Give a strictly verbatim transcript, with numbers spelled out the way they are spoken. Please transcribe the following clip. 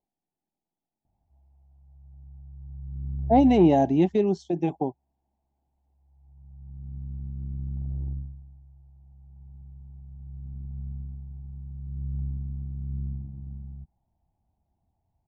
नहीं नहीं यार, ये फिर उस पे देखो।